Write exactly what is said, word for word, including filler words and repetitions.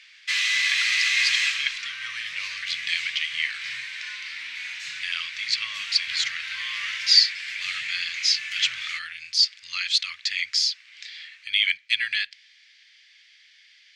fifty million dollars in damage a year. Now, these hogs, they destroy lawns, flower beds, vegetable gardens, livestock tanks, and even internet